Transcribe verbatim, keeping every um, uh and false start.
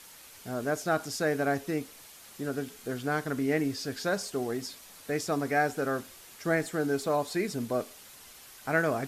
Uh, that's not to say that I think, you know, there, there's not going to be any success stories based on the guys that are transferring this offseason, but I don't know. I,